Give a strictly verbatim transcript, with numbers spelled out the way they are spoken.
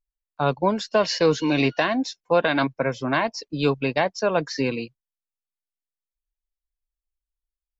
Alguns dels seus militants foren empresonats i obligats a l'exili.